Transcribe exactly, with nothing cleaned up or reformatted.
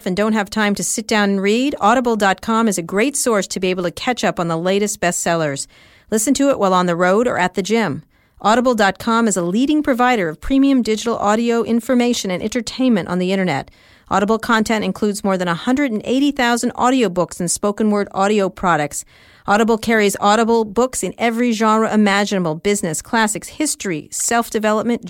and don't have time to sit down and read, audible dot com is a great source to be able to catch up on the latest bestsellers. Listen to it while on the road or at the gym. audible dot com is a leading provider of premium digital audio information and entertainment on the Internet. Audible content includes more than one hundred eighty thousand audiobooks and spoken word audio products. Audible carries Audible books in every genre imaginable: business, classics, history, self-development,